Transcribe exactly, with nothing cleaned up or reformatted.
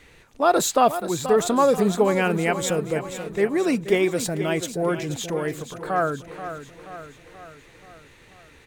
A lot of stuff lot of was stuff. There's some other things going on in the episode, but episode, they really gave us a nice origin story for Picard.